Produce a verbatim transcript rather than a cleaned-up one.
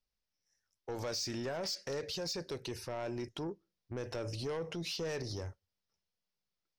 Ο Βασιλιάς έπιασε το κεφάλι του με τα δυο του χέρια.